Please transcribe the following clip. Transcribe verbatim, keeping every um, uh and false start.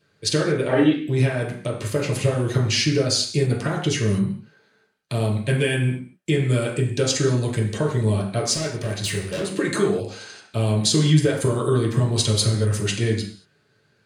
It started, Are you, we had a professional photographer come and shoot us in the practice room. Um, and then in the industrial looking parking lot outside the practice room. That was pretty cool. Um, so we used that for our early promo stuff. So we got our first gigs.